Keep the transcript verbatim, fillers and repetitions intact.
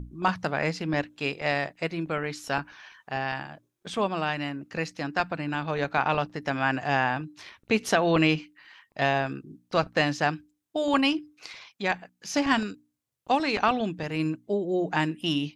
mahtava esimerkki Edinburghissa. Suomalainen Christian Tapaninaho, joka aloitti tämän pizzauuni-tuotteensa Uuni. Ja sehän oli alun perin U U N I,